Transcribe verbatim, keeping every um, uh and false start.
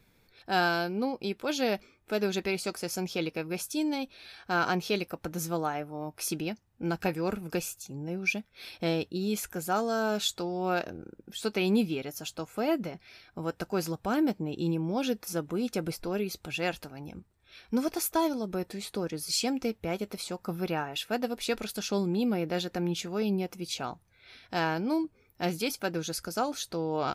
А, ну и позже Федо уже пересекся с Анхеликой в гостиной. А, Анхелика подозвала его к себе на ковер в гостиной уже и сказала, что что-то ей не верится, что Феде вот такой злопамятный и не может забыть об истории с пожертвованием. Ну вот оставила бы эту историю, зачем ты опять это все ковыряешь? Феде вообще просто шел мимо и даже там ничего ей не отвечал. А, ну, а здесь Феде уже сказал, что